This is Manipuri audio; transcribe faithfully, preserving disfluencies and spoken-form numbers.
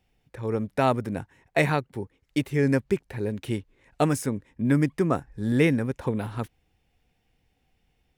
ꯊꯧꯔꯝ ꯇꯥꯕꯗꯨꯅ ꯑꯩꯍꯥꯛꯄꯨ ꯏꯊꯤꯜꯅ ꯄꯤꯛ ꯊꯜꯍꯟꯈꯤ ꯑꯃꯁꯨꯡ ꯅꯨꯃꯤꯠꯇꯨꯃ ꯂꯦꯟꯅꯕ ꯊꯧꯅꯥ ꯍꯥꯞꯈꯤ ꯫